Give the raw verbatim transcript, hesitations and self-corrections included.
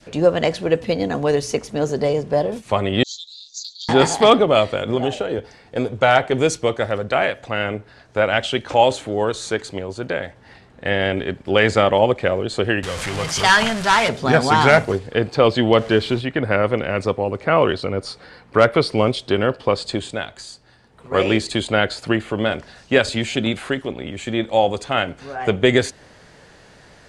Do you have an expert opinion on whether six meals a day is better? Funny, you just spoke about that. Let me show you. In the back of this book, I have a diet plan that actually calls for six meals a day. And it lays out all the calories. So here you go. If you look, Italian at diet plan. Yes, wow. Exactly. It tells you what dishes you can have and adds up all the calories. And it's breakfast, lunch, dinner, plus two snacks. Great. Or at least two snacks, three for men. Yes, you should eat frequently. You should eat all the time. Right. The biggest